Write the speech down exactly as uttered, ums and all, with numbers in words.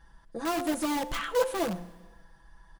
Love is all powerful.